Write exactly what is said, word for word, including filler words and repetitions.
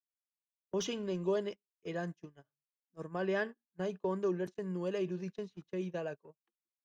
Pozik nengoen erantzuna, normalean nahiko ondo ulertzen nuela iruditzen zitzaidalako.